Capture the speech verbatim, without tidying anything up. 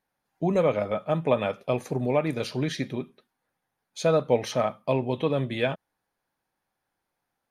Una vegada emplenat el formulari de sol·licitud, s'ha de polsar el botó d'enviar